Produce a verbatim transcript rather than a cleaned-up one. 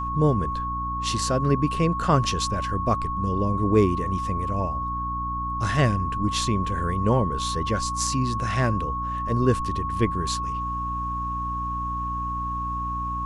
moment, she suddenly became conscious that her bucket no longer weighed anything at all. A hand, which seemed to her enormous, had just seized the handle and lifted it vigorously.